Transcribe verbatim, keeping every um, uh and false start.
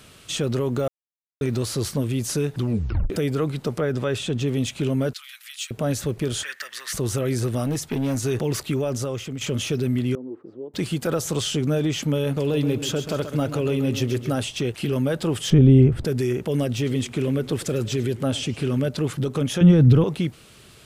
Droga do Sosnowicy. Tej drogi to prawie dwadzieścia dziewięć kilometrów. Jak wiecie Państwo, pierwszy etap został zrealizowany z pieniędzy Polski Ład za osiemdziesiąt siedem milionów złotych i teraz rozstrzygnęliśmy kolejny przetarg na kolejne dziewiętnaście kilometrów, czyli wtedy ponad dziewięć kilometrów, teraz dziewiętnaście kilometrów. Dokończenie drogi